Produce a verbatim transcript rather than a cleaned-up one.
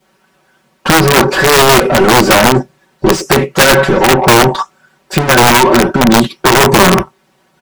Toujours créé à Lausanne, le spectacle rencontre finalement un public européen.